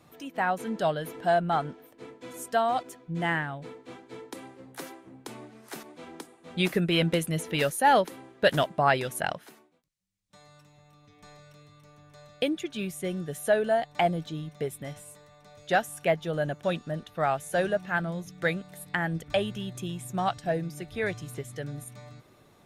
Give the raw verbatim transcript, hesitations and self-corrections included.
fifty thousand dollars per month. Start now. You can be in business for yourself, but not by yourself. Introducing the Solar Energy Business. Just schedule an appointment for our solar panels, Brinks, and A D T smart home security systems